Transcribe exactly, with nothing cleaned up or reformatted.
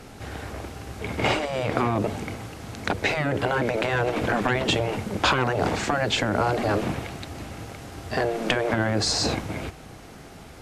he um, appeared, and I began arranging, piling up furniture on him and doing various